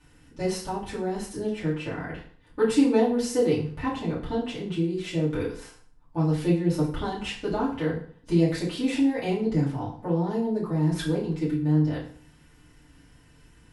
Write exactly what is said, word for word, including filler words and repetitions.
They stopped to rest in a churchyard, where two men were sitting, patching up Punch in Judy's show booth, while the figures of Punch, the doctor, the executioner, and the devil were lying on the grass waiting to be mended.